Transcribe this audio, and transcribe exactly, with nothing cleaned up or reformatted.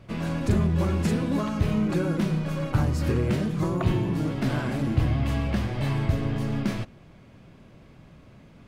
Don't want to wander, I stay at home.